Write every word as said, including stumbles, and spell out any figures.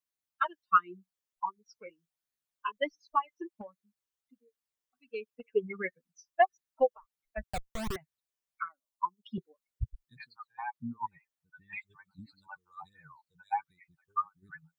at a time on the screen, and this is why it's important to navigate between your ribbons. Let's go back to the left arrow on the keyboard. It's a fact noting that the entry uses the right arrow to navigate between ribbons.